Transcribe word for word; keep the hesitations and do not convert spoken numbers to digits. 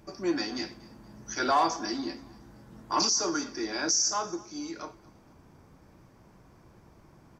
में नहीं है, खिलाफ नहीं है। हम समझते हैं सब की